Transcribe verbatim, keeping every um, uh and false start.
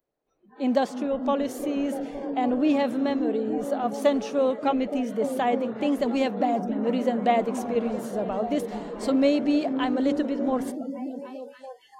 Industrial policies, and we have memories of central committees deciding things, and we have bad memories and bad experiences about this. So maybe I'm a little bit more